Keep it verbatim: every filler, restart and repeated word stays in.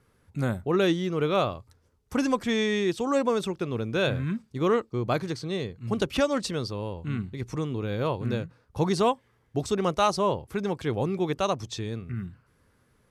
네. 원래 이 노래가 프레디 머큐리 솔로 앨범에 수록된 노래인데 음? 이거를 그 마이클 잭슨이 음. 혼자 피아노를 치면서 음. 이렇게 부르는 노래예요. 근데 음. 거기서 목소리만 따서 프레디 머큐리 원곡에 따다 붙인 음.